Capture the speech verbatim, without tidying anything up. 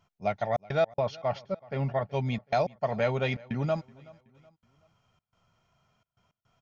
La carretera de les Costes té un retomb ideal per veure-hi la lluna amb la lluna.